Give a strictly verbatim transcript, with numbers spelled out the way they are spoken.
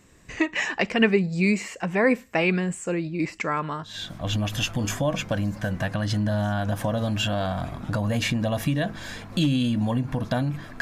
a kind of a youth, a very famous sort of youth drama. Els nostres punts forts per intentar que la gent de, de fora doncs, uh, gaudeixin de la fira i, molt important,